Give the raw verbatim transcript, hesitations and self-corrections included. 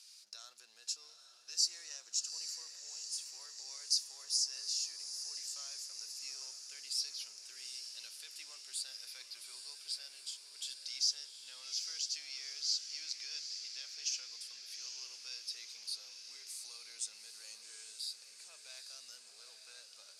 Donovan Mitchell. This year he averaged twenty-four points, four boards, four assists, shooting forty-five from the field, thirty-six from three, and a fifty-one percent effective field goal percentage, which is decent. You know, in his first two years, he was good. He definitely struggled from the field a little bit, taking some weird floaters and mid-rangers. He caught back on them a little bit, but